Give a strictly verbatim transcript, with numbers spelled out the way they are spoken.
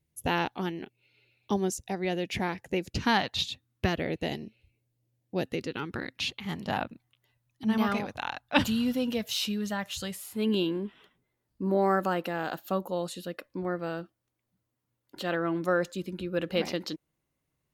that on almost every other track they've touched better than what they did on Birch, and um and I'm now, okay with that. Do you think if she was actually singing more of like a, a vocal, she's like more of a, she had her own verse, do you think you would have paid right. attention?